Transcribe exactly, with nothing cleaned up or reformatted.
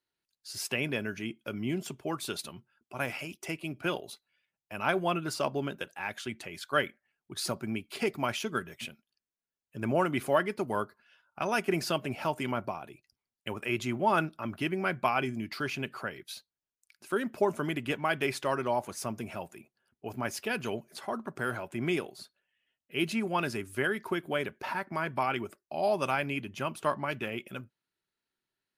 sustained energy, immune support system, but I hate taking pills. And I wanted a supplement that actually tastes great, which is helping me kick my sugar addiction. In the morning before I get to work, I like getting something healthy in my body. And with A G one, I'm giving my body the nutrition it craves. It's very important for me to get my day started off with something healthy. But with my schedule, it's hard to prepare healthy meals. A G one is a very quick way to pack my body with all that I need to jumpstart my day in a